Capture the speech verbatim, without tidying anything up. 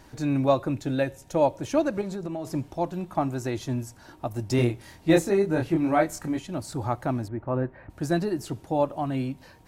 And welcome to Let's Talk, the show that brings you the most important conversations of the day. Yesterday, the Human Rights Commission, or SUHACAM as we call it, presented its report on a